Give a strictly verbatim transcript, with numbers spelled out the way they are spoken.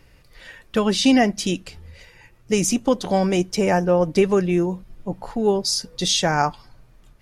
D'origine antique, les hippodromes étaient alors dévolus aux courses de chars.